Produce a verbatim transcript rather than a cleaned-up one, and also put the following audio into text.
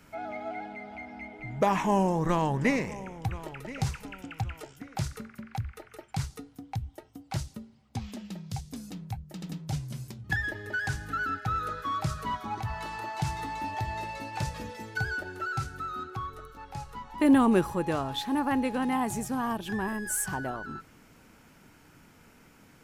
بهارانه. به نام خدا. شنوندگان عزیز و ارجمند سلام.